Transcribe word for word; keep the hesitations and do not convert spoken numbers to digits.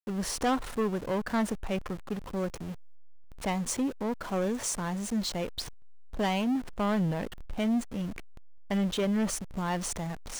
It was stuffed full with all kinds of paper of good quality. Fancy, all colours, sizes and shapes, plain, foreign note, pens, ink, and a generous supply of stamps.